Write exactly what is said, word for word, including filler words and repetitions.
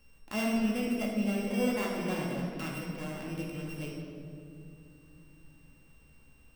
I am convinced that he knows all about the murder, Atkinson and Dickinson.